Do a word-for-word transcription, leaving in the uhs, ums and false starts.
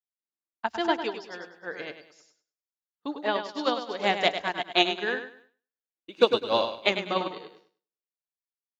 I feel like it was her her ex. Who else? Who else would have that kind of anger He killed the dog. and motive?